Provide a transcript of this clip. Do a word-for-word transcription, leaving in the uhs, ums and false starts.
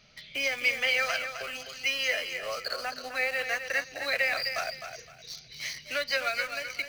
Y a mí me llevaron policía y otras, las mujeres, las tres mujeres aparte. Nos llevaron al psicólogo.